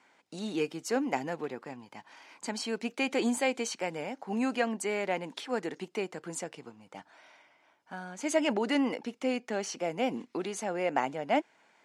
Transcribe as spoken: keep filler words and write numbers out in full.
이 얘기 좀 나눠보려고 합니다. 잠시 후 빅데이터 인사이트 시간에 공유경제라는 키워드로 빅데이터 분석해봅니다. 어, 세상의 모든 빅데이터 시간엔 우리 사회에 만연한